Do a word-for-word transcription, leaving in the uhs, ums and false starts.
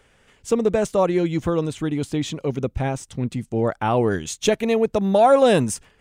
Some of the best audio you've heard on this radio station over the past twenty-four hours. Checking in with the Marlins.